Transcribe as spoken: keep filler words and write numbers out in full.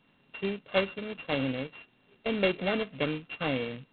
two person trainers and make one of them train